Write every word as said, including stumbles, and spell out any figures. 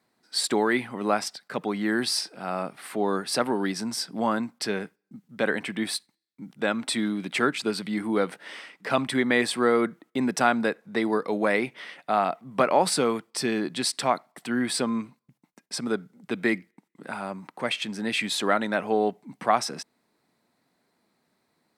story over the last couple years uh, for several reasons. One, to better introduce them to the church, those of you who have come to Emmaus Road in the time that they were away, uh, but also to just talk through some some of the, the big um, questions and issues surrounding that whole process.